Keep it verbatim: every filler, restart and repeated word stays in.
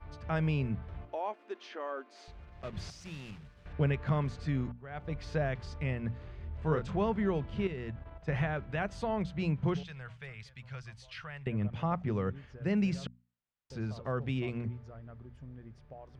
I mean, off the charts obscene when it comes to graphic sex, and for a twelve-year-old kid to have that song's being pushed in their face because it's trending and popular, then these services are being